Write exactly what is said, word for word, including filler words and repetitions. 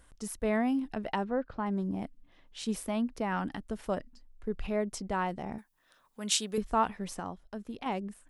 Despairing of ever climbing it, she sank down at the foot, prepared to die there, when she bethought herself of the eggs